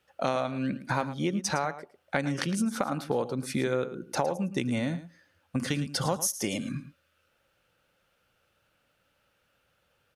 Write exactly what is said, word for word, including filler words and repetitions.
ähm, haben jeden Tag eine riesen Verantwortung für tausend Dinge und kriegen trotzdem